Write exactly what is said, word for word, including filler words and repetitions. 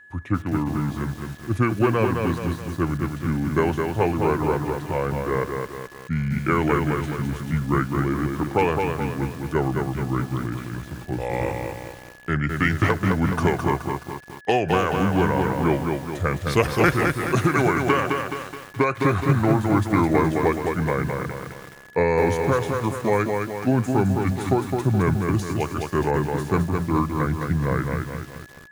particular reason. If it went out of business in seventy-two, that was probably right around the time that the airline industry was deregulated. It probably had to do with government deregulation as opposed to anything that we would cover. Oh man, we went on a real, real tangent. Anyway, back, back to Northwest Airlines Flight two ninety-nine. Uh, it was a passenger flight going from Detroit to Memphis, like I said, on December third, nineteen ninety.